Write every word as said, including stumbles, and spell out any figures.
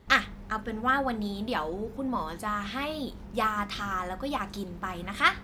อ่ะเอาเป็นว่าวันนี้เดี๋ยวคุณหมอจะให้ยาทาแล้วก็ยากินไปนะคะ